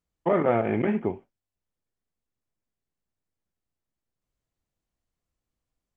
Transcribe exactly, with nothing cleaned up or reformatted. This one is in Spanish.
Hola, en México.